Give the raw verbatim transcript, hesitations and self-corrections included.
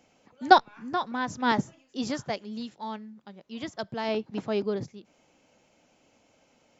not not mask mask it's just like leave on on your, you just apply before you go to sleep.